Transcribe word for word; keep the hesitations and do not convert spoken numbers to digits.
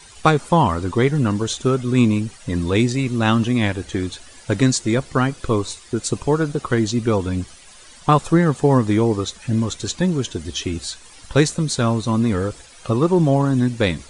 By far the greater number stood leaning in lazy, lounging attitudes against the upright posts that supported the crazy building, while three or four of the oldest and most distinguished of the chiefs placed themselves on the earth a little more in advance.